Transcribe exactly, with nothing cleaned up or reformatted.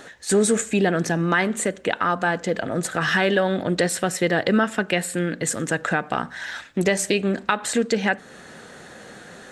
so, so viel an unserem Mindset gearbeitet, an unserer Heilung. Und das, was wir da immer vergessen, ist unser Körper. Und deswegen absolute Herz